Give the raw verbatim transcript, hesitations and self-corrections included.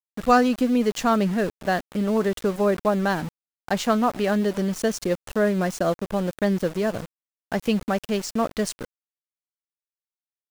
But while you give me the charming hope that, in order to avoid one man, I shall not be under the necessity of throwing myself upon the friends of the other, I think my case not desperate."